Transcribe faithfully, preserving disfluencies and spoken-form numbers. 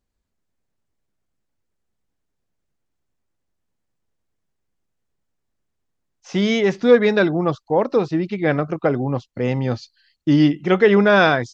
Sí, estuve viendo algunos cortos y vi que ganó creo que algunos premios. Y creo que hay una